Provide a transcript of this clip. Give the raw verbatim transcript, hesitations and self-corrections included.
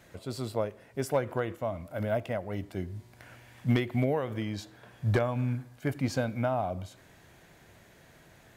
This is like, it's like great fun. I mean, I can't wait to make more of these dumb fifty cent knobs